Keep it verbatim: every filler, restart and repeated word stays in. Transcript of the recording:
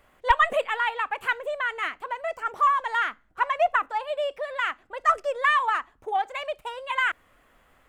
แล้วมันผิดอะไรล่ะไปทำที่มันน่ะทำไมไม่ทำพ่อมันล่ะทำไมไม่ปรับตัวเองให้ดีขึ้นล่ะไม่ต้องกินเหล้าอ่ะผัวจะได้ไม่ทิ้งไงล่ะ